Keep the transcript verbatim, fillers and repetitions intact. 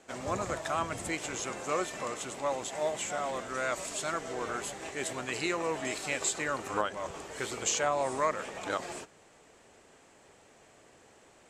And one of the common features of those boats, as well as all shallow draft centerboarders, is when they heel over, you can't steer them very right. well because of the shallow rudder. Yeah.